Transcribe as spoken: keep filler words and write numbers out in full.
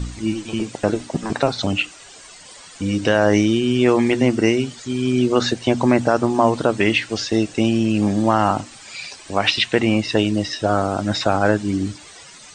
e telecomunicações. E daí eu me lembrei que você tinha comentado uma outra vez que você tem uma vasta experiência aí nessa, nessa área de,